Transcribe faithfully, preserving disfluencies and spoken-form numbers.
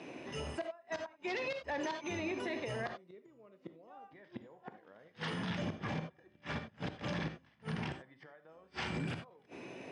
So am I getting it? I'm not getting a ticket, right? I can give you one if you want. Yeah, if you open it, right? Have you tried those? No.